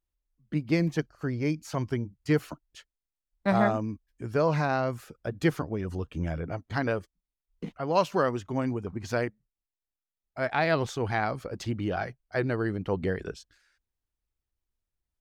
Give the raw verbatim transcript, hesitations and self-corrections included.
begin to create something different. Uh-huh. Um, they'll have a different way of looking at it. I'm kind of, I lost where I was going with it because I, I, I also have a T B I. I've never even told Gary this.